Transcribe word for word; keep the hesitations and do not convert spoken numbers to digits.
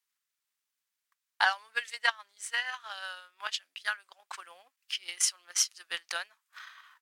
Alors mon belvédère en Isère, heu, moi j'aime bien le Grand Colomb, qui est sur le massif de Belledonne.